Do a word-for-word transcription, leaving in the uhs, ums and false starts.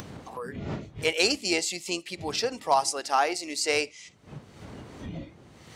awkward. An atheist, you think people shouldn't proselytize, and you say,